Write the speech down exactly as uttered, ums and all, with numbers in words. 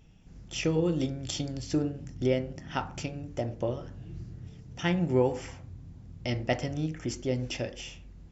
Cheo Lim Chin Sun Lian Hup Keng Temple Pine Grove and Bethany Christian Church